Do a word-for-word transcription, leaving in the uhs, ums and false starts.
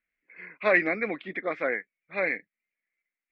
はい、何でも聞いてください。はい。